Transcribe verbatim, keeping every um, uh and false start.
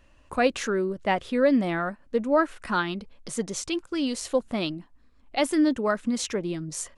Quite true that here and there, the dwarf kind is a distinctly useful thing, as in the dwarf Nistridiums.